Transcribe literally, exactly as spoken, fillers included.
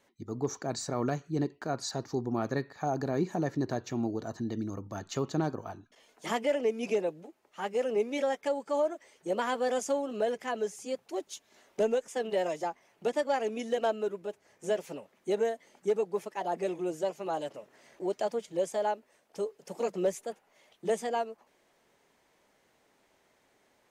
የበጎ ፍቃድ ስራው ላይ የነቃ ተሳትፎ በማድረግ ሀገራዊ ኃላፊነታቸውን መወጣት እንደሚኖርባቸው ተናግረዋል። ሀገርን የሚገነቡ ሀገርን የሚረከቡ ከሆነ የማህበረሰቡን መልካም እሴቶች በመቅሰም ደረጃ በተግባር የሚለማመዱበት ዘርፍ ነው የበጎ ፍቃድ አገልግሎት ዘርፍ ማለት ነው። ወጣቶች ለሰላም ትኩረት መስጠት ለሰላም